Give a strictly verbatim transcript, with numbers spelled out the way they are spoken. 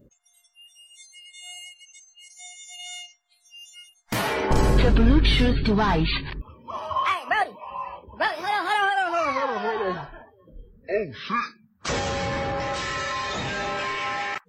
The Bluetooth device. Hey, Brody. Brody, hold on, hold on, hold on, hold on, hold on, hold on. Oh, shit.